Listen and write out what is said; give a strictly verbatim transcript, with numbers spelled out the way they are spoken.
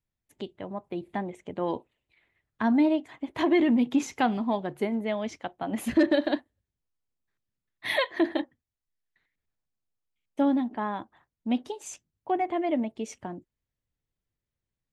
好きって思って行ったんですけど、アメリカで食べるメキシカンの方が全然美味しかったんです。そう、なんか、メキシコで食べるメキシカン